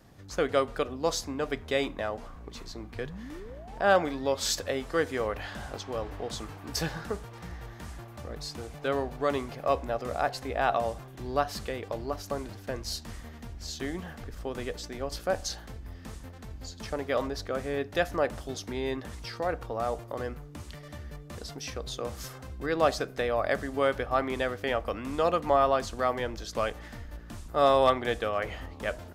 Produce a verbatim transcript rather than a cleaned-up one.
So there we go, we've got lost another gate now, which isn't good. And we lost a graveyard as well, awesome. Right, so they're all running up now, they're actually at our last gate, our last line of defense soon, before they get to the artifact. So trying to get on this guy here, Death Knight pulls me in, try to pull out on him, get some shots off. Realise that they are everywhere behind me and everything, I've got none of my allies around me, I'm just like, oh, I'm gonna die, yep.